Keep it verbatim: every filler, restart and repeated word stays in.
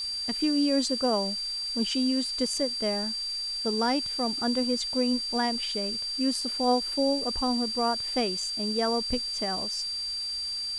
A few years ago, when she used to sit there, the light from under his green lampshade used to fall full upon her broad face and yellow pigtails.